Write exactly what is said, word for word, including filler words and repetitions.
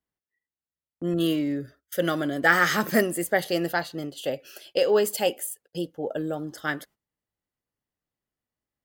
new phenomenon that happens, especially in the fashion industry. It always takes people a long time to